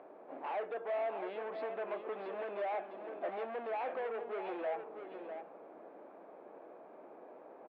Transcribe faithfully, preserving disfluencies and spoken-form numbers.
ಆಯ್ತಪ್ಪ, ನೀವು ಹುಡ್ಸಿದ ಮಕ್ಕಳು ನಿಮ್ಮನ್ನ ನಿಮ್ಮನ್ನ ಯಾಕೆ ಅವ್ರು ಒಪ್ಪಿರಲಿಲ್ಲ?